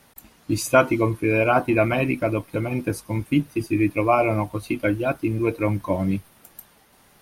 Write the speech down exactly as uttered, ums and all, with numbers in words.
Gli Stati Confederati d'America, doppiamente sconfitti, si ritrovarono così tagliati in due tronconi.